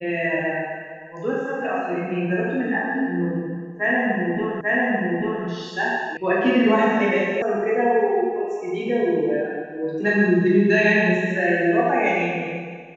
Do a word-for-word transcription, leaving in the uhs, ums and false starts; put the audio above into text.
آه، موضوع السفر اصل يعني جربته من قبل انه فعلا الموضوع فعلا الموضوع مش سهل. واكيد الواحد هيبقى يتكسر وكده وفرص جديده و- واختلاف البيوت ده يعني، بس الواقع يعني